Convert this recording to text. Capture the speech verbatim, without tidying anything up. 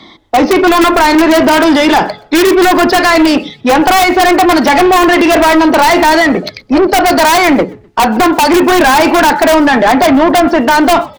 వైసీపీలో ఉన్నప్పుడు ఆయన మీద దాడులు చేయలే, టీడీపీలోకి వచ్చాక ఆయన్ని ఎంత రాయి వేశారంటే మన జగన్మోహన్ రెడ్డి గారు వాడినంత రాయి కాదండి, ఇంత పెద్ద రాయి అండి, అద్దం పగిలిపోయి రాయి కూడా అక్కడే ఉందండి. అంటే న్యూటన్ సిద్ధాంతం